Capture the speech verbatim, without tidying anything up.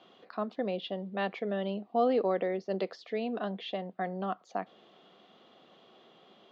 Confirmation, matrimony, holy orders, and extreme unction are not sacraments.